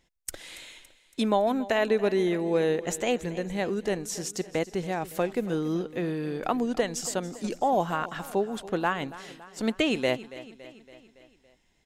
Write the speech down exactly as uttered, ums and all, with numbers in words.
I morgen, der løber det jo af stablen, den her uddannelsesdebat, det her folkemøde øh, om uddannelse, som i år har, har fokus på legen, som en del af